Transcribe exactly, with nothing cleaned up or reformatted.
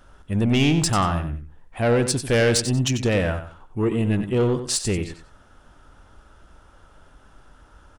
In the meantime, Herod's affairs in Judea were in an ill state.